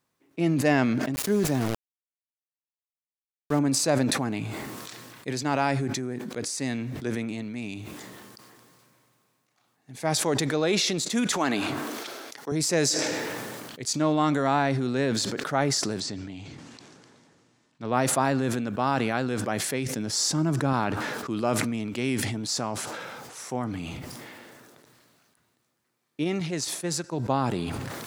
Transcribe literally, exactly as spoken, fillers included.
in them and through them. Romans seven twenty. It is not I who do it, but sin living in me. And fast forward to Galatians two twenty, where he says, it's no longer I who lives, but Christ lives in me. The life I live in the body, I live by faith in the Son of God who loved me and gave himself for me. In his physical body,